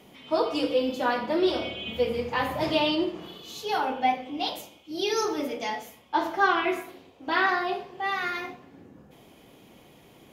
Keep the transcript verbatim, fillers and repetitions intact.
Hope you enjoyed the meal. Visit us again. Sure, but next you visit us. Of course. Bye. Bye.